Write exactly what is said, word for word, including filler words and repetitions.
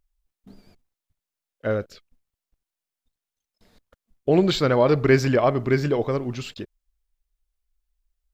Evet. Onun dışında ne vardı? Brezilya. Abi Brezilya o kadar ucuz ki.